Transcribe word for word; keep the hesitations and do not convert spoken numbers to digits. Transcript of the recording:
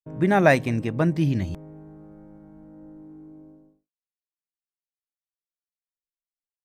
बिना लाइक इनके बनती ही नहीं।